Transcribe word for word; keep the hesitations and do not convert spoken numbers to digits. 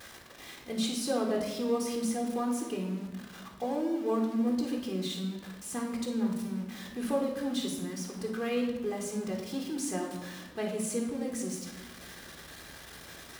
And she saw that he was himself once again. All worldly mortification sank to nothing before the consciousness of the great blessing that he himself, by his simple existence,